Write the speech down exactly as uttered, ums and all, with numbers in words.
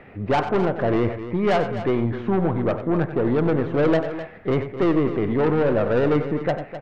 Ya con la carestía de insumos y vacunas que había en Venezuela, este deterioro de la red eléctrica